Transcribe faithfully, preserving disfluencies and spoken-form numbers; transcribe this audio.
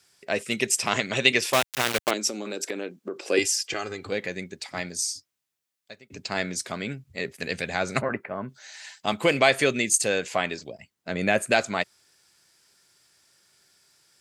I think it's time. I think it's time to find someone that's going to replace Jonathan Quick. I think the time is, I think the time is coming. If if it hasn't already come, um, Quinton Byfield needs to find his way. I mean, that's that's my.